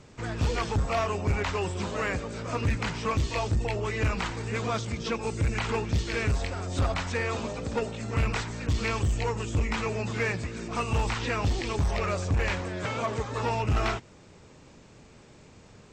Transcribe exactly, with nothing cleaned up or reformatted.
Another bottle when it goes to rent. I'm leaving drunk about four A M They watch me jump up in the Brody stands. Top down with the pokey rims. Now I'm swerving so you know I'm bent. I lost count, who knows what I spent. I recall now.